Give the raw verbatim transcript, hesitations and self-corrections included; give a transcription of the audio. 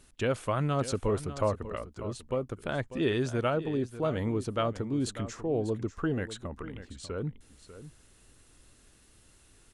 Jeff, I'm not Jeff, supposed I'm to talk supposed about to this, talk but the fact but is that I believe Fleming was about to lose control of the premix company, he said.